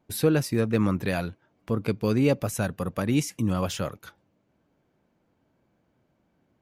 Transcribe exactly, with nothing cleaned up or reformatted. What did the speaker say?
Usó la ciudad de Montreal porque podía pasar por París y Nueva York.